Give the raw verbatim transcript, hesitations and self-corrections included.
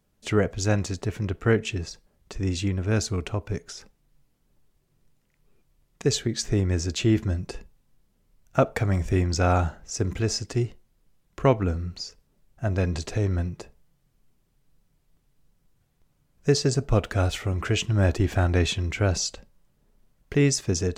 to represent as different approaches to these universal topics. This week's theme is achievement. Upcoming themes are simplicity, problems, and entertainment. This is a podcast from Krishnamurti Foundation Trust. Please visit